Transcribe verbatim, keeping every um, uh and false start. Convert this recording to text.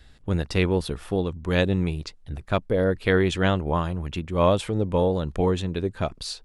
When the tables are full of bread and meat, and the cupbearer carries round wine, which he draws from the bowl and pours into the cups,